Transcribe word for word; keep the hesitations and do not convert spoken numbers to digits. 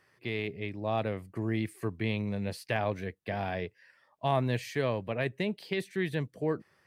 a, a lot of grief for being the nostalgic guy on this show, but I think history is important